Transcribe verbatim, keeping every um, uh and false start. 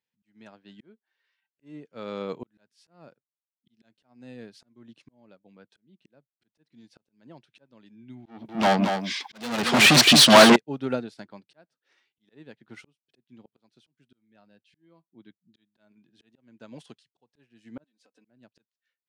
du merveilleux et heu, au-delà de ça, il incarnait symboliquement la bombe atomique et là, peut-être que d'une certaine manière, en tout cas dans les nouveaux dans dans on va dire dans les franchises qui sont allées au-delà de cinquante-quatre, il allait vers quelque chose, peut-être une représentation plus de mère nature ou de de d'un j'allais dire même d'un monstre qui protège les humains d'une certaine manière, peut-être